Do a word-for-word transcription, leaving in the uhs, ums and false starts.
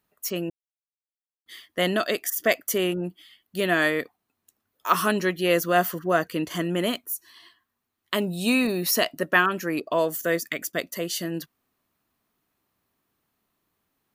expecting, they're not expecting, you know, a hundred years worth of work in ten minutes. And you set the boundary of those expectations.